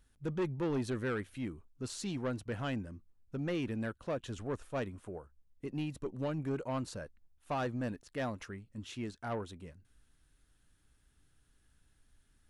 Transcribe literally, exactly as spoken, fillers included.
The big bullies are very few. The sea runs behind them. The maid in their clutch is worth fighting for. It needs but one good onset, five minutes gallantry, and she is ours again.